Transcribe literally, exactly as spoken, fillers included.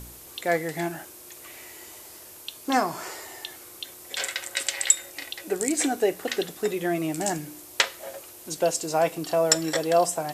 Geiger counter. Now, the reason that they put the depleted uranium in, as best as I can tell or anybody else that I